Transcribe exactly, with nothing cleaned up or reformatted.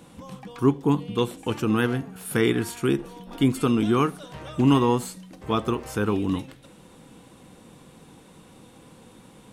Ruco doscientos ochenta y nueve Fair Street, Kingston, New York uno dos cuatro cero uno.